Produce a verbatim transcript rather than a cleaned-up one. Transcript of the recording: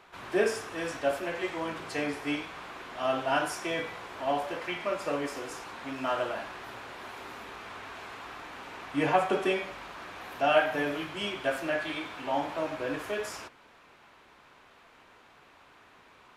This is definitely going to change the uh, landscape of the treatment services in Nagaland. You have to think that there will be definitely long-term benefits